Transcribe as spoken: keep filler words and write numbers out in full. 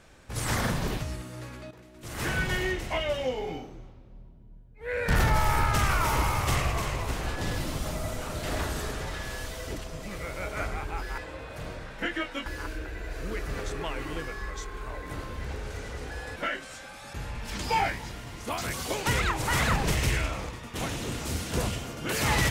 Pick up the... Witness my limitless power. Face! Fight! Sonic boom!